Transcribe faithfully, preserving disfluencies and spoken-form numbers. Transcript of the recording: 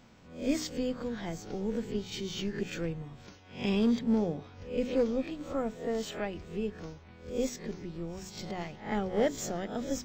This vehicle has all the features you could dream of, and more. If you're looking for a first-rate vehicle, this could be yours today. Our website offers